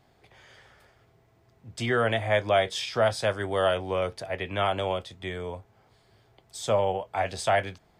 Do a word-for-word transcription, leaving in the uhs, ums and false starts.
Deer in the headlights, stress everywhere I looked. I did not know what to do. So I decided